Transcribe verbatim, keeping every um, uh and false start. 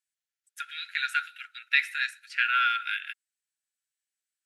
Supongo que lo saco por contexto de escuchar a, a